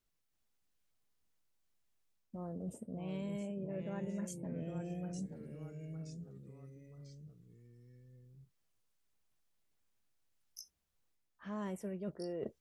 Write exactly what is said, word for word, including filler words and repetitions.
そうですね。いろいろありましたね。いろいろありましたね。はい、それよく